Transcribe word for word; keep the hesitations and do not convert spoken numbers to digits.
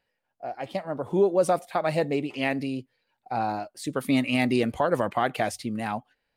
uh, I can't remember who it was off the top of my head, maybe Andy, uh, Superfan Andy, and part of our podcast team now,